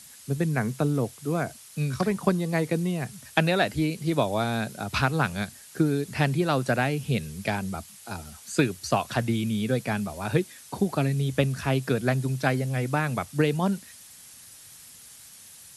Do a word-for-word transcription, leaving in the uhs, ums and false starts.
มันเป็นหนังตลกด้วยเขาเป็นคนยังไงกันเนี่ยอันนี้แหละที่ที่บอกว่าพาร์ทหลังอ่ะคือแทนที่เราจะได้เห็นการแบบสืบเสาะคดีนี้โดยการแบบว่าเฮ้ยคู่กรณีเป็นใครเกิดแรงจูงใจยังไงบ้างแบบเรมอน